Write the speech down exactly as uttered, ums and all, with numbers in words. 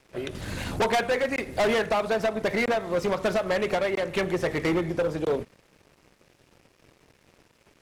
वो कहते हैं कि जी ये अल्ताफ हुसैन साहब की तकरीर है, वसीम अख्तर साहब मैं नहीं कर रहा, ये एमकेएम की सेक्रेटेरिएट की तरफ से जो